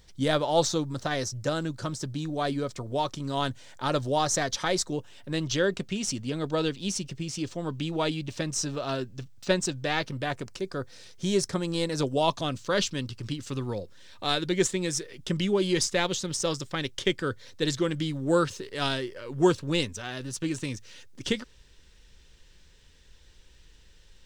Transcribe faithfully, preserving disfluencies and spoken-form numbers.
You have also Matthias Dunn, who comes to B Y U after walking on out of Wasatch High School. And then Jared Capisi, the younger brother of E C Capisi, a former B Y U defensive uh, defensive back and backup kicker. He is coming in as a walk-on freshman to compete for the role. Uh, the biggest thing is, can B Y U establish themselves to find a kicker that is going to be worth uh, worth wins? Uh, that's the biggest thing is the kicker.